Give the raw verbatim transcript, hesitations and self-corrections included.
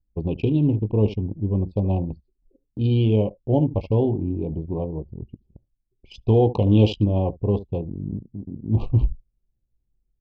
обозначение, между прочим, его национальности. И он пошел и обезглавил этого учителя. Что, конечно, просто